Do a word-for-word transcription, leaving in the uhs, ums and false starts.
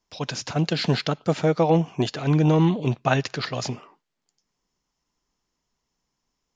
protestantischen Stadtbevölkerung nicht angenommen und bald geschlossen.